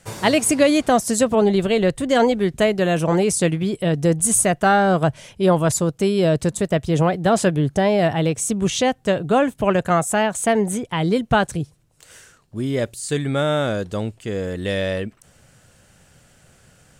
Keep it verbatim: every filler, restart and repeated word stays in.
Alexis Goyer est en studio pour nous livrer le tout dernier bulletin de la journée, celui de dix-sept heures. Et on va sauter tout de suite à pieds joints dans ce bulletin. Alexis Bouchette, golf pour le cancer samedi à l'Île-Patrie. Oui, absolument. Donc, le...